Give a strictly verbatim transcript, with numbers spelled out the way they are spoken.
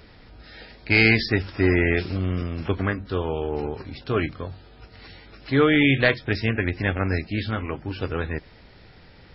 que es este un documento histórico que hoy la expresidenta Cristina Fernández de Kirchner lo puso a través de